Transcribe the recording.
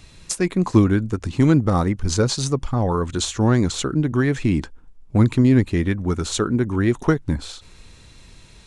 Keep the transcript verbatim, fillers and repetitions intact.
They concluded that the human body possesses the power of destroying a certain degree of heat when communicated with a certain degree of quickness.